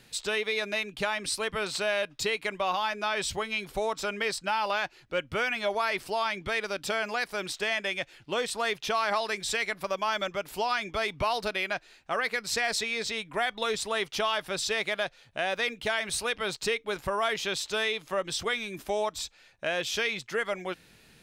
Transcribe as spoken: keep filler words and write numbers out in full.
Stevie, and then came Slippers uh, Tick, and behind those Swinging Forts and Miss Nala, but burning away Flying Bee to the turn, Lethem standing, Loose Leaf Chai holding second for the moment, but Flying Bee bolted in. I reckon Sassy Izzy grabbed Loose Leaf Chai for second, uh, then came Slippers Tick with Ferocious Steve from Swinging Forts. Uh, she's driven with...